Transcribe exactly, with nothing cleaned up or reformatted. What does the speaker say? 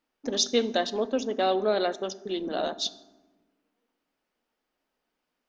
trescientas motos de cada una de las dos cilindradas.